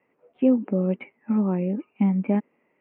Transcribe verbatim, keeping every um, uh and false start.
Gilbert, Roy, and Daniel